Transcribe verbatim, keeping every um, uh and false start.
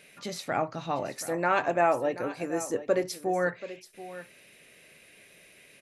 just for alcoholics. They're not about like, okay, this, but it's for